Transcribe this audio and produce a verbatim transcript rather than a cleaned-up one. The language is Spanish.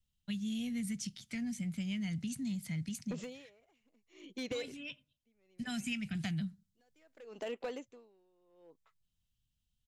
Oye, desde chiquitos nos enseñan al business, al business. Sí, ¿eh? Y de... Oye, dime, dime. No, sígueme contando. No te iba a preguntar cuál es tu